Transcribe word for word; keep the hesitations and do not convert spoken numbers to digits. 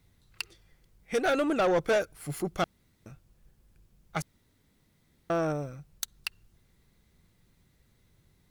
Henanum na wope fufu pa. Ah.